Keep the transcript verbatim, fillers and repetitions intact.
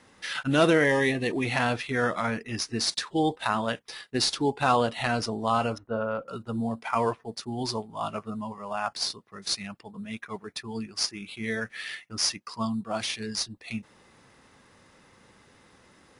Another area that we have here are, is this tool palette. This tool palette has a lot of the, the more powerful tools. A lot of them overlap. So for example, the makeover tool you'll see here. You'll see clone brushes and paint